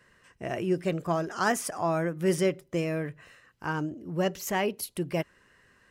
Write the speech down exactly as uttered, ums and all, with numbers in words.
Uh, you can call us or visit their um, website to get